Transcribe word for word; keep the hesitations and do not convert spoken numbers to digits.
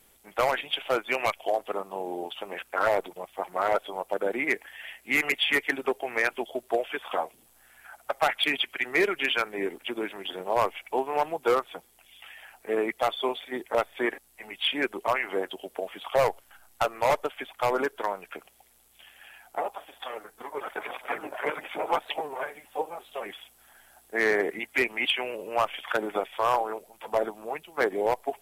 Então a gente fazia uma compra no supermercado, numa farmácia, numa padaria e emitia aquele documento, o cupom fiscal. A partir de primeiro de janeiro de dois mil e dezenove, houve uma mudança eh, e passou-se a ser emitido, ao invés do cupom fiscal, a nota fiscal eletrônica. A nota fiscal eletrônica ela informação, mais informações eh, e permite um, uma fiscalização e um, um trabalho muito melhor por